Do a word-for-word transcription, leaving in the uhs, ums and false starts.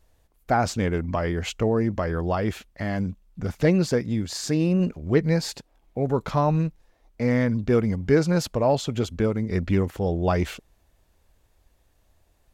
fascinated by your story, by your life, and the things that you've seen, witnessed, overcome, and building a business, but also just building a beautiful life